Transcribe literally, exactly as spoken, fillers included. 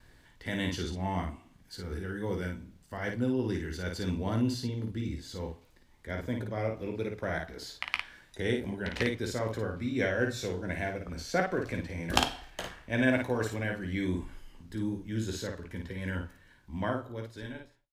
ten inches long. So there you go. Then five milliliters. That's in one seam of bees. So got to think about it. A little bit of practice. Okay, and we're going to take this out to our bee yard. So we're going to have it in a separate container. And then, of course, whenever you do use a separate container, mark what's in it.